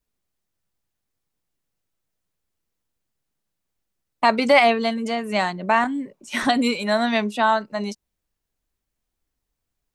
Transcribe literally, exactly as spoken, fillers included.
Ya bir de evleneceğiz yani. Ben yani inanamıyorum şu an hani